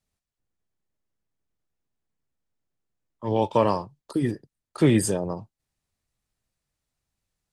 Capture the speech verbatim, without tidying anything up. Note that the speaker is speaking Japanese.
わからん。クイズ、クイズやな。